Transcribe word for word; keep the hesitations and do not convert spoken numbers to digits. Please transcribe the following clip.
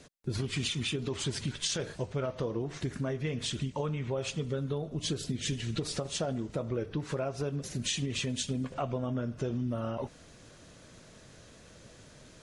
Zwróciliśmy się do wszystkich trzech operatorów, tych największych, i oni właśnie będą uczestniczyć w dostarczaniu tabletów razem z tym trzymiesięcznym abonamentem na